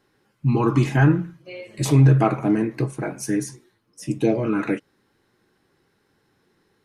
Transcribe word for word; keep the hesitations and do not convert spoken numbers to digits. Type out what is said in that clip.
Morbihan es un departamento francés situado en la región de Normandía.